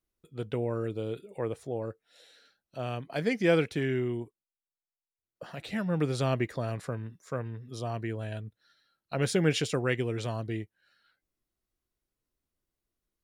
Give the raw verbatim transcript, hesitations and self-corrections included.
the door or the or the floor. Um, I think the other two, I can't remember the zombie clown from from Zombieland. I'm assuming it's just a regular zombie.